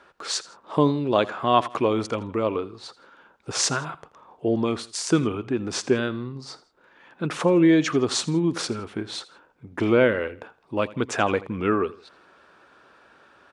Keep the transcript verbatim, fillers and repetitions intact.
hung like half-closed umbrellas. The sap almost simmered in the stems, and foliage with a smooth surface glared like metallic mirrors.